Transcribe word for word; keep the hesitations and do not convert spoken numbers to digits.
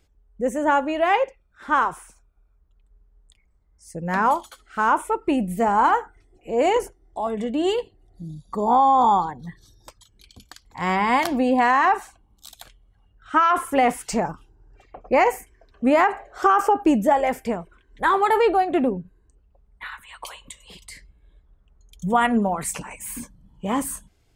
This is how we write half. So now half a pizza is already gone. And we have half left here. Yes, we have half a pizza left here. Now what are we going to do? Now we are going to eat one more slice. Yes.